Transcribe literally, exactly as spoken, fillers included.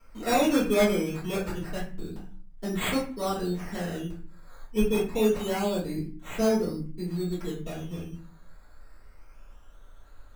The elder brothers met the detective and shook Robin's hand with a cordiality seldom exhibited by him.